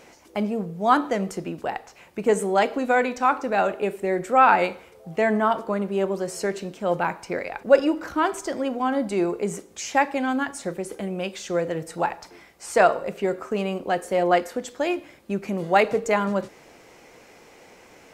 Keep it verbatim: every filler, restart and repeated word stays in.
And you want them to be wet because, like we've already talked about, if they're dry, they're not going to be able to search and kill bacteria. What you constantly want to do is check in on that surface and make sure that it's wet. So if you're cleaning, let's say, a light switch plate, you can wipe it down with